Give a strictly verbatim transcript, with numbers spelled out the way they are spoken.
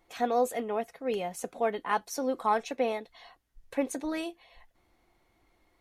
kennels in North Korea supported absolute contraband, principally